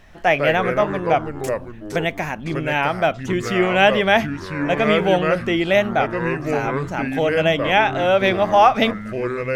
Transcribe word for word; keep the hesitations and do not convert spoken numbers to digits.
แต่งเนี่ยนะมันต้องเป็นแบบบรรยากาศริมน้ำแบบชิลๆนะดีไหมแล้วก็มีวงดนตรีเล่นแบบสามสามคนอะไรอย่างเงี้ยเออเพลงเพราะเพลง